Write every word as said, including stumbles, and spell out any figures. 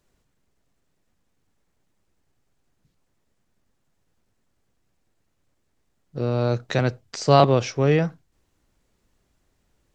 آه، كانت صعبة شوية.